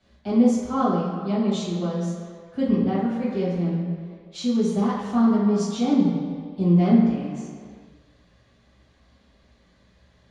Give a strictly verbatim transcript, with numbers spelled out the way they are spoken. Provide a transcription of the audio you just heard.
And Miss Polly, young as she was, couldn't never forgive him, she was that fond of Miss Jenny in them days.